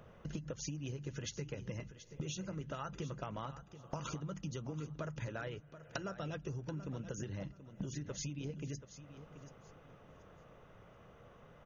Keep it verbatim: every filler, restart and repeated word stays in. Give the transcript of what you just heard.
की तफसीर यह है कि फरिश्ते कहते हैं बेशक हम इताअत के मकामात और खिदमत की जगहों में पर फैलाए अल्लाह ताला के हुक्म के मुंतजिर हैं। दूसरी तफसीर यह है कि जिस